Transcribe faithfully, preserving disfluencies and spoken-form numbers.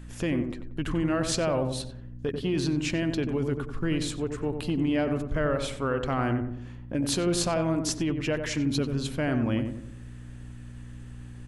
think, between ourselves, that he is enchanted with a caprice which will keep me out of Paris for a time, and so silence the objections of his family.